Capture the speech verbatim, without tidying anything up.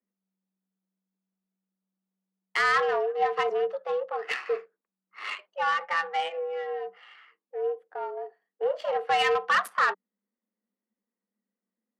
Ah, não, já faz muito tempo que eu acabei minha, minha escola. Mentira, foi ano passado.